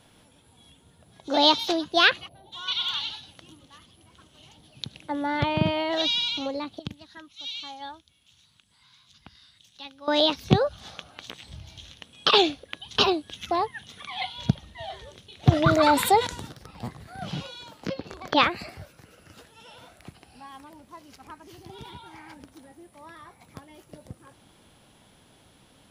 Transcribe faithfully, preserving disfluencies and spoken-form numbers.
গৈ আছো এতিয়া আমাৰ মূলা খেতি এখন পথাৰ এতিয়া গৈ আছো গৈ আছো এতিয়া